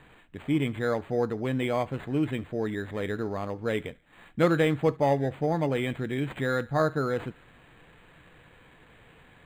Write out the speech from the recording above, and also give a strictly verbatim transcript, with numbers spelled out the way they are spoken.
defeating Gerald Ford to win the office, losing four years later to Ronald Reagan. Notre Dame football will formally introduce Gerad Parker as its